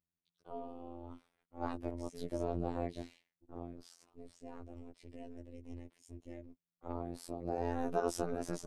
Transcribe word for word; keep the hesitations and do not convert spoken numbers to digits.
واحدة موتوسيكلة ولا حاجة. اه يسطا نفسي احضر ماتش ريال مدريد هناك في سانتياغو. اه يسطا والله هذا اصلا الاساس